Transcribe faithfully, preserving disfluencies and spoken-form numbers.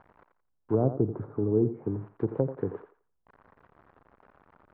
Rapid deceleration detected.